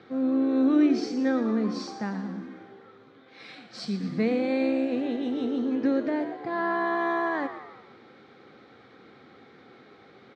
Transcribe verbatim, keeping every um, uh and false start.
luz não está te vendo da tarde.